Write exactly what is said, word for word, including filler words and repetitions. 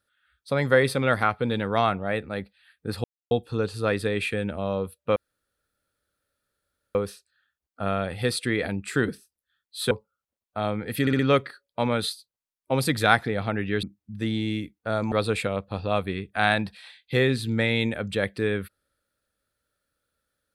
Something very similar happened in Iran, right? Like this whole politicization of both, both uh, history and truth. So um, if you look almost almost exactly one hundred years, the um, Reza Shah Pahlavi, and his main objective